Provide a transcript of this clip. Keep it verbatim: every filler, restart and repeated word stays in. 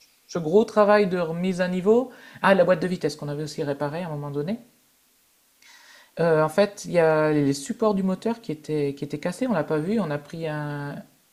ce gros travail de remise à niveau. Ah, la boîte de vitesse qu'on avait aussi réparée à un moment donné. Euh, en fait, il y a les supports du moteur qui étaient, qui étaient cassés, on l'a pas vu, on a pris un,